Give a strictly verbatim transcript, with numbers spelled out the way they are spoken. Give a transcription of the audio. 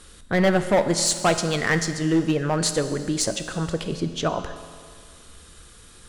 I never thought this fighting an antediluvian monster would be such a complicated job.